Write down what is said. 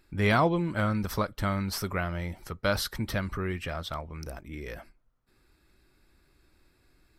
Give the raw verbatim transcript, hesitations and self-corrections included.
The album earned the Flecktones the Grammy for Best Contemporary Jazz Album that year.